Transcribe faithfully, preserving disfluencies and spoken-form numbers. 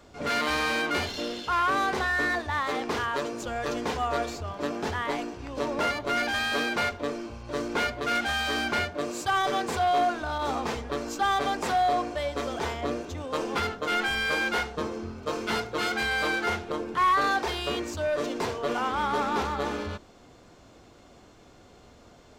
All my life I've been searching for someone like you, someone so loving, someone so faithful and true. I've been searching so long.